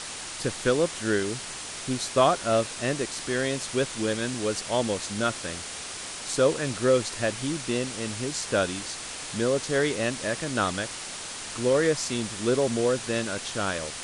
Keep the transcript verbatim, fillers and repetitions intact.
To Philip Drew, whose thought of and experience with women was almost nothing, so engrossed had he been in his studies, military and economic, Gloria seemed little more than a child.